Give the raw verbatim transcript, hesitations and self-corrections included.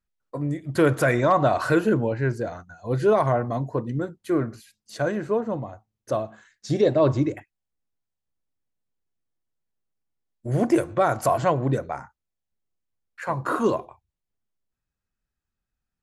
嗯你对怎样的衡水模式是怎样的？我知道还是蛮苦的，你们就是详细说说嘛。早几点到几点？五点半，早上五点半上课。